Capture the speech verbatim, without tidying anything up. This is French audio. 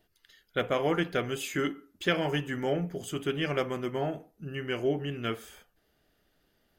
La parole est à Monsieur Pierre-Henri Dumont, pour soutenir l'amendement numéro mille neuf.